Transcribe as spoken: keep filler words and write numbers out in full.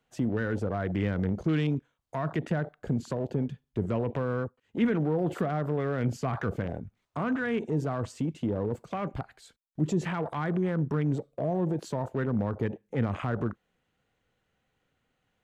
he wears at I B M, including architect, consultant, developer, even world traveler and soccer fan. Andre is our C T O of Cloud Paks, which is how I B M brings all of its software to market in a hybrid